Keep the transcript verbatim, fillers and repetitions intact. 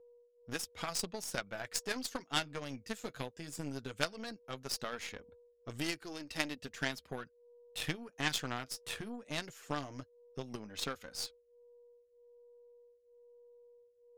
This possible setback stems from ongoing difficulties in the development of the Starship, a vehicle intended to transport two astronauts to and from the lunar surface.